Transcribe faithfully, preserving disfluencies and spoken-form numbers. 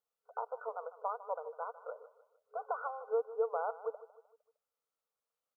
ethical and responsible manufacturing. Get the high-end goods you'll love with